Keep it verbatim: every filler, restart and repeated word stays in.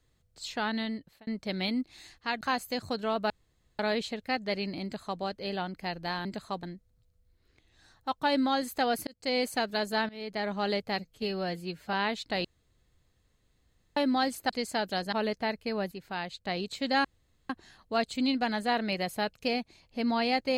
شانون فنتمن هر خواست خود را برای شرکت در این انتخابات اعلان کرده انتخابان. آقای مالز توسط صدراعظم در حال ترک وظیفه‌اش تایید آقای مالز توسط صدراعظم حال ترک وظیفه‌اش تایید شده و چنین به نظر می رسد که حمایت